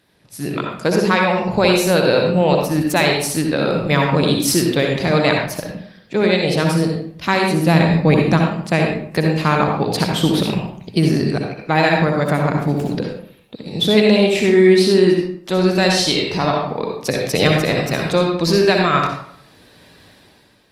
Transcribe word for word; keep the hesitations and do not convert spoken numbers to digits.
字嘛，可是它用灰色的墨字再一次的描绘一次，对，它有两层，就有点像是他一直在回荡，在跟他老婆阐述什么，一直来来回回反反复复的。对，所以那一区是就是在写他老婆怎怎样怎样怎样，就不是在骂